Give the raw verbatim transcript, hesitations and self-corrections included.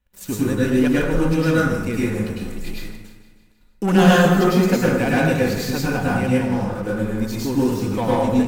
Sulle degli approvvigionamenti energetici. Una crocetta britannica di sessanta anni è morta nel discorso di Covid